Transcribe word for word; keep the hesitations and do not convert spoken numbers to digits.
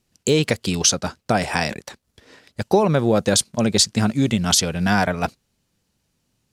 eikä kiusata tai häiritä. Ja kolmevuotias olikin sitten ihan ydinasioiden äärellä.